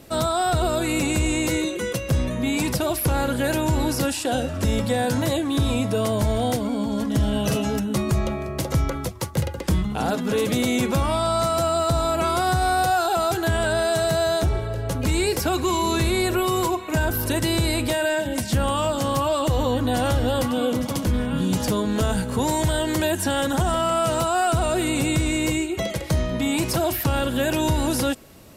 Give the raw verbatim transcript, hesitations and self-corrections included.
بی تو فرق روز و شب دیگر نمیدانم. ابر بی بارانم، بی تو گویی روح رفته دیگر از جانم. بی تو محکومم به تنهایی، بی تو فرق روز و